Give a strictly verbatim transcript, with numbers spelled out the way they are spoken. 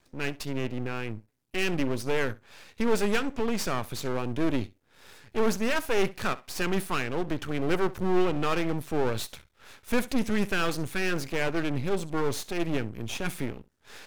nineteen eighty-nine. Andy was there. He was a young police officer on duty. It was the F A Cup semi-final between Liverpool and Nottingham Forest. fifty-three thousand fans gathered in Hillsborough Stadium in Sheffield.